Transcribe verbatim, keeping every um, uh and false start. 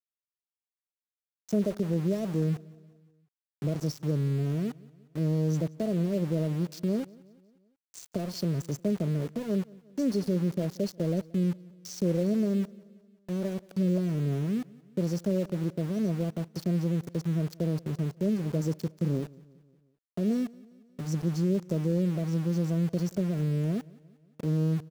Są takie wywiady bardzo słynne z doktorem nauk biologicznych, starszym asystentem naukowym, pięćdziesięciosześcioletnim Cyrenem Arakelana, które zostały opublikowane w latach tysiąc dziewięćset osiemdziesiąt cztery osiemdziesiąt pięć w gazecie Truth. One wzbudziły wtedy bardzo duże zainteresowanie i